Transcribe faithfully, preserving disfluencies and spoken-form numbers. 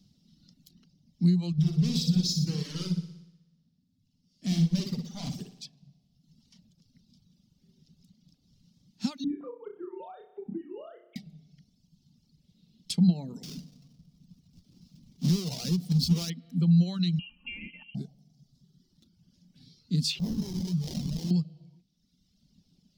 We will do business there and make a profit. How do you know what your life will be like tomorrow? Your life is like the morning. It's here.